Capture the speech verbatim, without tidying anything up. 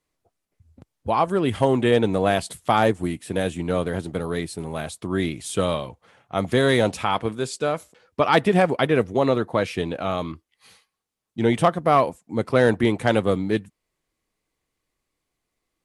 Well, I've really honed in in the last five weeks. And as you know, there hasn't been a race in the last three. So I'm very on top of this stuff. But I did have I did have one other question. Um, you know, you talk about McLaren being kind of a mid